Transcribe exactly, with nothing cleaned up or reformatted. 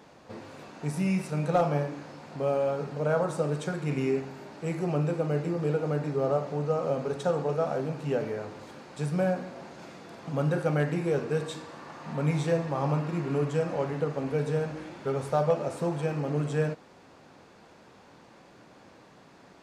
इसी श्रृंखला में पर्यावरण संरक्षण के लिए एक मंदिर कमेटी व मेला कमेटी द्वारा पौधा वृक्षारोपण का आयोजन किया गया, जिसमें मंदिर कमेटी के अध्यक्ष मनीष जैन, महामंत्री विनोद जैन, ऑडिटर पंकज जैन, व्यवस्थापक अशोक जैन, मनोज जैन,